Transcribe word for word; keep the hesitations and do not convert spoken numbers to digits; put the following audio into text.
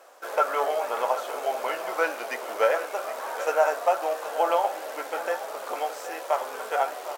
Table ronde, on aura sûrement moins une nouvelle de découverte. Ça n'arrête pas, donc Roland, vous pouvez peut-être commencer par nous faire un